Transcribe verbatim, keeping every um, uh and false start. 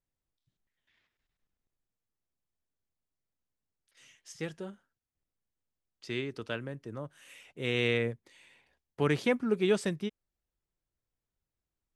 ¿Cierto? Sí, totalmente, ¿no? Eh, por ejemplo, lo que yo sentí